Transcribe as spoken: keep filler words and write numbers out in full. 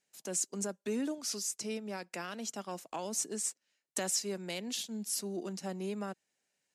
dass unser Bildungssystem ja gar nicht darauf aus ist, dass wir Menschen zu Unternehmern